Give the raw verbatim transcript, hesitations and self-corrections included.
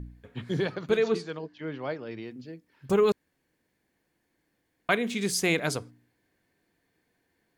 Yeah, but, but it was she's an old Jewish white lady, isn't she? But it was. Why didn't you just say it as a